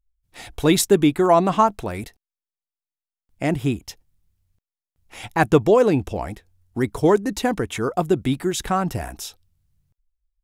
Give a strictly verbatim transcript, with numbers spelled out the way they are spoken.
Place the beaker on the hot plate and heat. At the boiling point, record the temperature of the beaker's contents.